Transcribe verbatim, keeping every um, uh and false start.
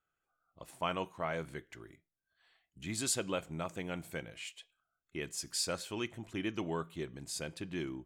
A final cry of victory. Jesus had left nothing unfinished. He had successfully completed the work he had been sent to do,